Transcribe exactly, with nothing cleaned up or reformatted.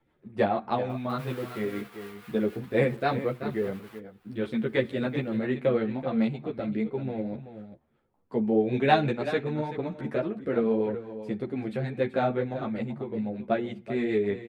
ya aún más de lo que, de lo que ustedes están, pues, porque yo siento que aquí en Latinoamérica vemos a México también como, como un grande, no sé cómo, cómo explicarlo, pero siento que mucha gente acá vemos a México como un país que,